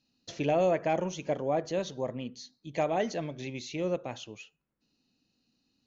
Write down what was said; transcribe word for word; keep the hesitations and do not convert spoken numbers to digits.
Desfilada de carros i carruatges guarnits, i cavalls amb exhibició de passos.